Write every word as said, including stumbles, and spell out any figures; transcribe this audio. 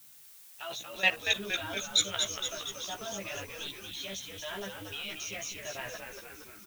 Els governs locals són els responsables de garantir i gestionar la convivència ciutadana.